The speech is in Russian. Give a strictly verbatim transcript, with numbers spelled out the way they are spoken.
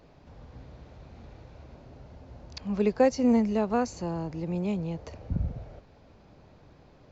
увлекательный для вас а для меня нет